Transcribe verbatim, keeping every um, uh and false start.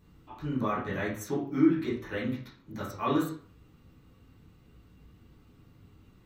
war bereits so ölgetränkt, dass alles